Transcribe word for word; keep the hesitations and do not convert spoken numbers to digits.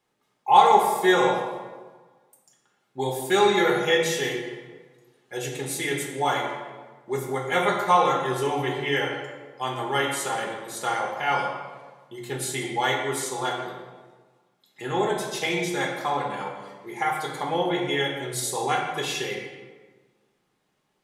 Autofill will fill your head shape, as you can see it's white, with whatever color is over here on the right side of the style palette. You can see white was selected. In order to change that color now, we have to come over here and select the shape.